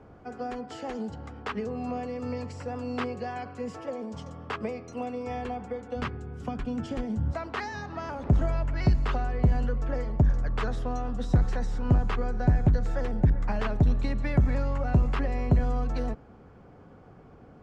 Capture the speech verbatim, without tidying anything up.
I'm gonna change. Little money make some nigga acting strange. Make money and I break the fucking chain. Sometimes I'll throw a big party on the plane. I just wanna be successful, my brother have the fame. I love to keep it real, I don't play no game.